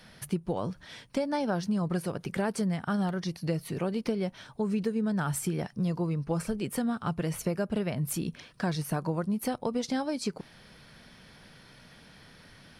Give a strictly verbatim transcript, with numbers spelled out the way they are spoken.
pol, te je najvažnije obrazovati građane, a naročito decu i roditelje, o vidovima nasilja, njegovim posledicama, a pre svega prevenciji, kaže sagovornica, objašnjavajući